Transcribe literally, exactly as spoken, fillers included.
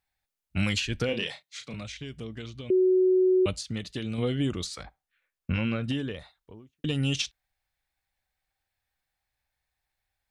Мы считали, что нашли долгожданный от смертельного вируса, но на деле получили нечто